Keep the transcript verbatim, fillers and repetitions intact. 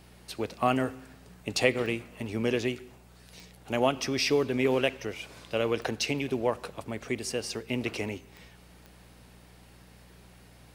with honour, integrity and humility, and I want to assure the Mayo electorate that I will continue the work of my predecessor, Enda Kenny,